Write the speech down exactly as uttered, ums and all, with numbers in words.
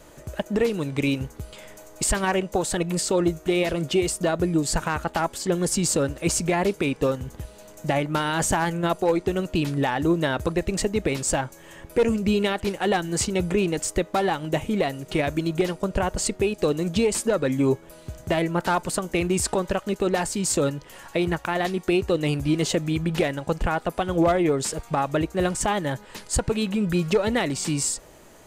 at Draymond Green. Isa nga rin po sa naging solid player ng G S W sa kakatapos lang na season ay si Gary Payton, dahil maaasahan nga po ito ng team lalo na pagdating sa depensa. Pero hindi natin alam na sina Green at Steph pala ang dahilan kaya binigyan ng kontrata si Payton ng G S W, dahil matapos ang ten days contract nito last season ay nakala ni Payton na hindi na siya bibigyan ng kontrata pa ng Warriors at babalik na lang sana sa pagiging video analysis.